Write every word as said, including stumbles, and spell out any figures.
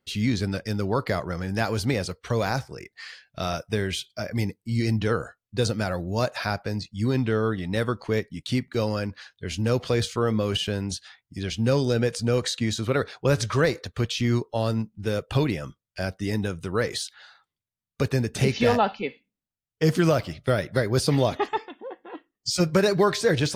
you use in the, in the workout room. And that was me as a pro athlete. Uh, there's, I mean, you endure. Doesn't matter what happens, you endure, you never quit, you keep going. There's no place for emotions. There's no limits, no excuses, whatever. Well, that's great to put you on the podium at the end of the race. But then to take if you're that, lucky. If you're lucky, right, right, with some luck. So, but it works there. Just